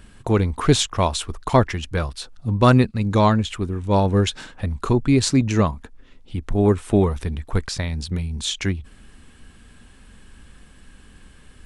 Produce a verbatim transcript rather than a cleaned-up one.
according crisscrossed with cartridge belts, abundantly garnished with revolvers, and copiously drunk, he poured forth into Quicksand's main street.